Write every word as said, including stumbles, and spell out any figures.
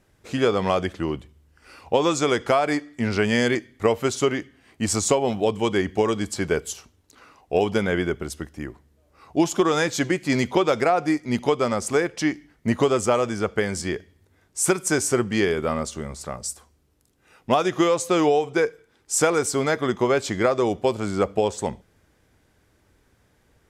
Hiljada mladih ljudi. Odlaze lekari, inženjeri, profesori i sa sobom odvode i porodice i decu. Ovde ne vide perspektivu. Uskoro neće biti ni ko da gradi, ni ko da nas leči, ni ko da zaradi za penzije. Srce Srbije je danas u inostranstvu. Mladi koji ostaju ovde sele se u nekoliko većih gradova u potrazi za poslom.